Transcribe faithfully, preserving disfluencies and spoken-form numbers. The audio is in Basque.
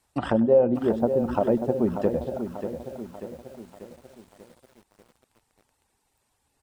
jendeari esaten jarraitzeko interesa.